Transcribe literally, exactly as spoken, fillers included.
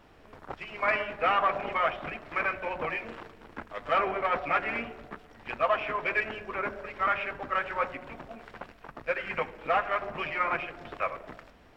Přijímají závazný váš slib jménem tohoto lidu a kladou ve vás naději, že za vašeho vedení bude republika naše pokračovat i v duchu, který do základu vložila naše ústava.